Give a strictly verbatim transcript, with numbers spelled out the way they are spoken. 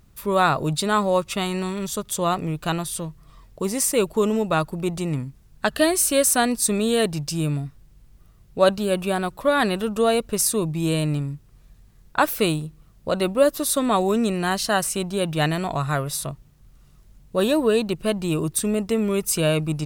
foro a ogina ho twɛn no nso toa mirika no so kosi sɛ ekuo no mu baako bedi nim. Akansie san tumi yɛ didie mu. Wɔde aduane koro a ne dodoɔ yɛ pɛsɛ obiara anim. Afei, wɔde brɛ to so ma wɔn nyinaa hyɛ ase di aduane no ɔhare so. Wɔyɛ wei de pɛ deɛ otumi de mmeretia bi di